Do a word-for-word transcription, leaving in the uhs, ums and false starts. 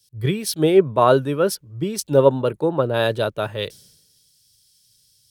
Greece में बाल दिवस बीस नवंबर को मनाया जाता है।